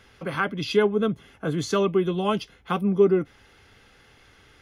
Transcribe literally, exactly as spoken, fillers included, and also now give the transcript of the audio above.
I'll be happy to share with them as we celebrate the launch, have them go to